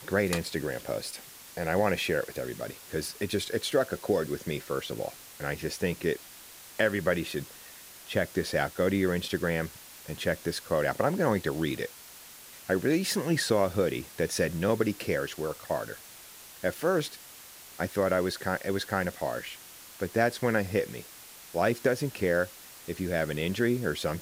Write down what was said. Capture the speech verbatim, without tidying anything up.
great Instagram post, and I want to share it with everybody because it just it struck a chord with me first of all, and I just think it everybody should check this out. Go to your Instagram and check this quote out, but I'm going to read it. I recently saw a hoodie that said, "Nobody cares, work harder." At first, I thought I was kind, it was kind of harsh, but that's when it hit me. Life doesn't care if you have an injury or something